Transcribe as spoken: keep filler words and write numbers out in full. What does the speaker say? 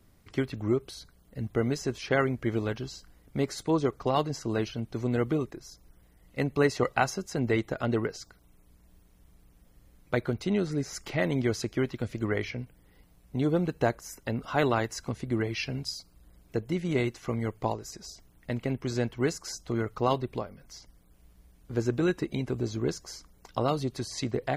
Security groups and permissive sharing privileges may expose your cloud installation to vulnerabilities and place your assets and data under risk. By continuously scanning your security configuration, New Vim detects and highlights configurations that deviate from your policies and can present risks to your cloud deployments. Visibility into these risks allows you to see the